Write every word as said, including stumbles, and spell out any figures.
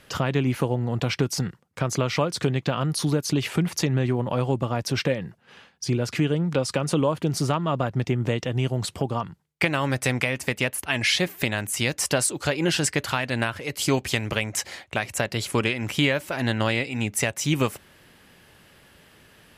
Getreidelieferungen unterstützen. Kanzler Scholz kündigte an, zusätzlich fünfzehn Millionen Euro bereitzustellen. Silas Quiring, das Ganze läuft in Zusammenarbeit mit dem Welternährungsprogramm. Genau, mit dem Geld wird jetzt ein Schiff finanziert, das ukrainisches Getreide nach Äthiopien bringt. Gleichzeitig wurde in Kiew eine neue Initiative